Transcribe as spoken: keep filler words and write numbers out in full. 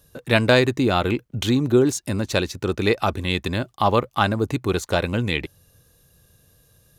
രണ്ടായിരത്തിയാറിൽ Dreamgirls എന്ന ചലച്ചിത്രത്തിലെ അഭിനയത്തിന് അവർ അനവധി പുരസ്കാരങ്ങൾ നേടി.